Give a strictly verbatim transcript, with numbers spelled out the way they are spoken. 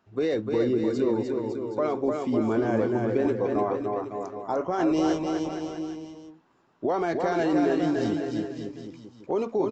gbé ẹ̀gbọ́ yìí ní so kọ́lọ́n kó fi ìmọ̀nà rẹ̀ kó bẹ́ẹ̀ ní kọ̀ọ̀kan wa. Al-Qur'an ní wa ma kana lin-nabiyyi ó ní kò